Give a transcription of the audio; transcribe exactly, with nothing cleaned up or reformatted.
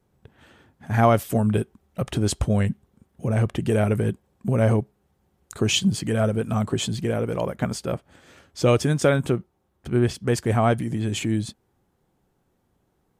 how I've formed it up to this point, what I hope to get out of it, what I hope Christians to get out of it, non-Christians to get out of it, all that kind of stuff. So it's an insight into basically how I view these issues.